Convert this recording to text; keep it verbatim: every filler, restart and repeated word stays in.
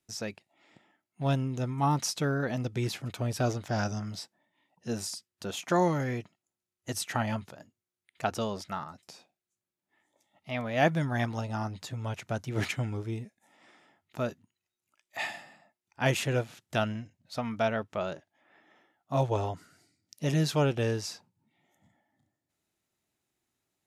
It's like when the monster and the beast from twenty thousand Fathoms is destroyed, it's triumphant. Godzilla's not. Anyway, I've been rambling on too much about the original movie, but I should have done something better, but oh well. It is what it is.